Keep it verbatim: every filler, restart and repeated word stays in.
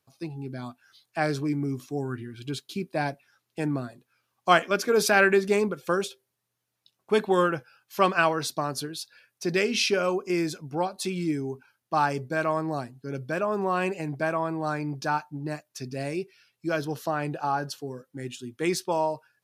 thinking about as we move forward here. So just keep that in mind. All right, let's go to Saturday's game. But first, quick word from our sponsors. Today's show is brought to you by BetOnline. Go to BetOnline and bet online dot net today. You guys will find odds for Major League Baseball,